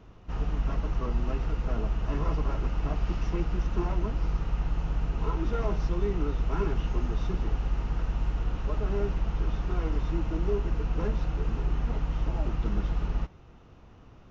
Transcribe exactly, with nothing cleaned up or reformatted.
Couldn't happen for a nicer fella. I heard about the Catholic traitors to our west. Mamselle Celine has vanished from the city. But I have just now received a note at the desk that may help solve the mystery.